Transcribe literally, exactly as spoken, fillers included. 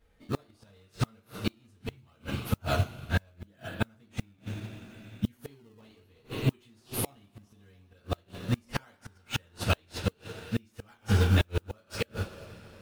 like you say, it's kind of, it is a big moment for her. Um, yeah, and I think she, you feel the weight of it, which is funny considering that like these characters have shared a space, but these two actors have never worked together.